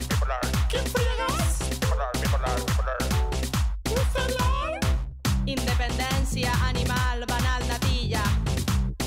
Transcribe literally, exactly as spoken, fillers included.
¿Quién friegas? Independencia, animal, banal, natilla.